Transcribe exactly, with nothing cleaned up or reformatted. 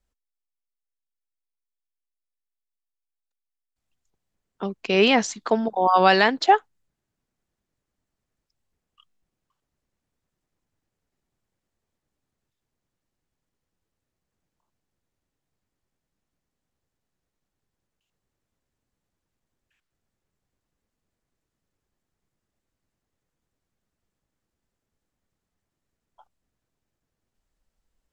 Ok, así como avalancha.